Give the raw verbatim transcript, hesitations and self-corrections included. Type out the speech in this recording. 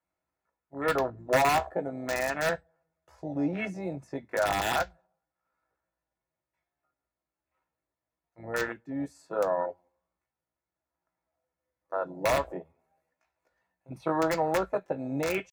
We're to walk in a manner pleasing to God. And we're to do so by loving. And so we're going to look at the nature